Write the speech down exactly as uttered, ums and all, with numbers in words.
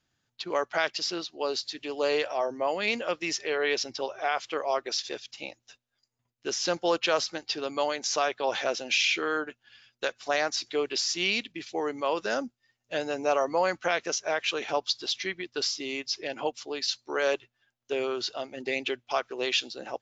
to our practices was to delay our mowing of these areas until after August fifteenth. This simple adjustment to the mowing cycle has ensured that plants go to seed before we mow them, and then that our mowing practice actually helps distribute the seeds and hopefully spread those um, endangered populations and help